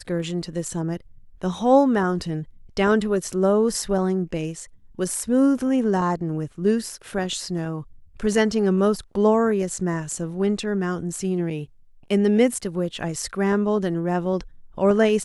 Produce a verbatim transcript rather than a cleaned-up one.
excursion to the summit, the whole mountain, down to its low swelling base, was smoothly laden with loose, fresh snow, presenting a most glorious mass of winter mountain scenery, in the midst of which I scrambled and reveled or lay